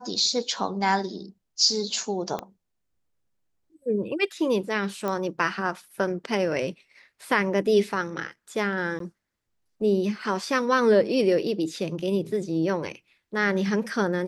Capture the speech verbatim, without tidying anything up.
底是从哪里支出的？嗯，因为听你这样说，你把它分配为三个地方嘛，这样你好像忘了预留一笔钱给你自己用，诶，那你很可能